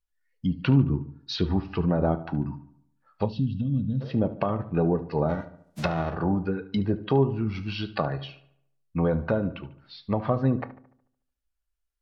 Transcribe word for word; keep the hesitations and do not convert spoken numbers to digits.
e tudo se vos tornará puro. Vocês dão a décima parte da hortelã, da arruda e de todos os vegetais. No entanto, não fazem